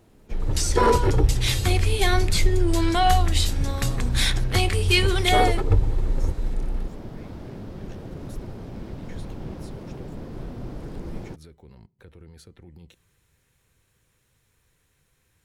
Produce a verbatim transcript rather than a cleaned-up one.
So, maybe I'm too emotional. Maybe you never. Законом, которыми сотрудники